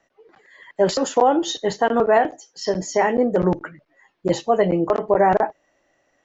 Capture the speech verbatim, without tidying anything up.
Els seus fons estan oberts sense ànim de lucre i es poden incorporar